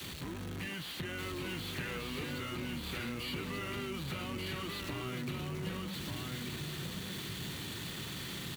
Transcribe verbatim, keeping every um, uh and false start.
Spooky, scary skeletons and shivers down your spine.